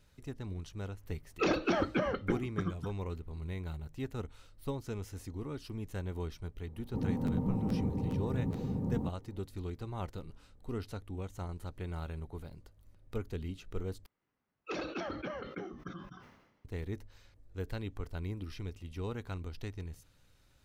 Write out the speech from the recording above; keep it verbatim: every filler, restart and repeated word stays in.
Të mundshme rreth tekstit. Burime nga vëmërode pëmëne nga ana tjetër thonë se nëse sigurohet shumica e nevojshme prej dy të tretave për ndryshimet ligjore, debati do të fillojë të martën, kur është caktuar seanca plenare në kuvent. Për këtë ligj, përveç terit dhe tani për tani ndryshimet ligjore kanë mbështetjen e